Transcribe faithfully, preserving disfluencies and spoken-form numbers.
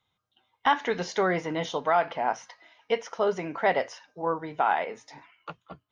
After the story's initial broadcast, its closing credits were revised.